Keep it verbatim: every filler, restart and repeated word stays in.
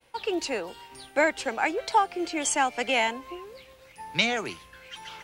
Talking to? Bertram, are you talking to yourself again? Mary,